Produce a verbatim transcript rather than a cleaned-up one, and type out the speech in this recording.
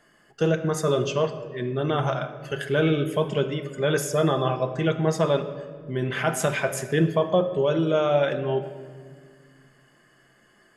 قلت لك مثلا شرط ان انا ه- في خلال الفتره دي، في خلال السنه، انا هغطي لك مثلا من حادثه لحادثتين فقط، ولا الموضوع